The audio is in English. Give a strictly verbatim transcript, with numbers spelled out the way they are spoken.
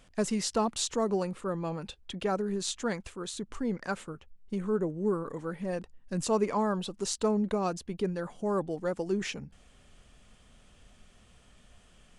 As he stopped struggling for a moment to gather his strength for a supreme effort, he heard a whir overhead and saw the arms of the stone gods begin their horrible revolution.